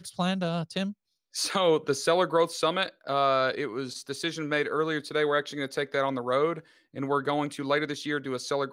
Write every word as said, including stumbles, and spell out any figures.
planned, uh, Tim? So the Seller Growth Summit, uh, it was decision made earlier today. We're actually going to take that on the road, and we're going to later this year do a Seller